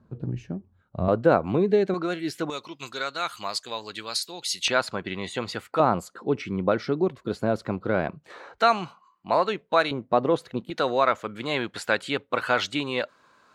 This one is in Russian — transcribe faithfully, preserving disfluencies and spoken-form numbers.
Что там еще? А, да, мы до этого говорили с тобой о крупных городах: Москва, Владивосток. Сейчас мы перенесемся в Канск, очень небольшой город в Красноярском крае. Там молодой парень, подросток Никита Уваров, обвиняемый по статье «Прохождение